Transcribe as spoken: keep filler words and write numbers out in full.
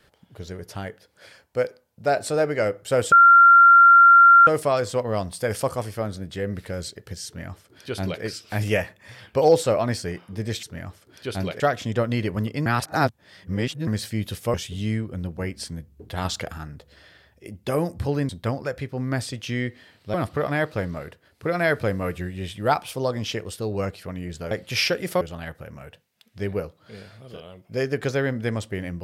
because they were typed. But that, so there we go. So, so, so far, this is what we're on. Stay the fuck off your phones in the gym because it pisses me off. Just and Lex. And yeah. But also, honestly, they just me off. Just and distraction, you don't need it. When you're in the mission is for you to focus you and the weights and the task at hand. Don't pull in, don't let people message you. Like, put it on airplane mode. Put it on airplane mode. Your, your, your apps for logging shit will still work if you want to use those. Like, just shut your phones on airplane mode. They will. Yeah, I don't know. They, because they're in, they must be in inbuilt.